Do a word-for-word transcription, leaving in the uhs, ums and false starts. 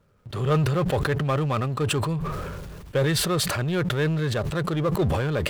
ଧୁରନ୍ଧର ପକେଟ ମାରୁ ମାନଙ୍କ ଯୋଗୁଁ ପ୍ୟାରିସର ସ୍ଥାନୀୟ ଟ୍ରେନରେ ଯାତ୍ରା କରିବାକୁ ଭୟ ଲାଗେ।